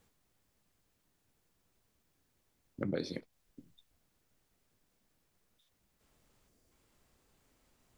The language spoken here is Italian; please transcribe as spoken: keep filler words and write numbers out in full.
Vabbè, sì.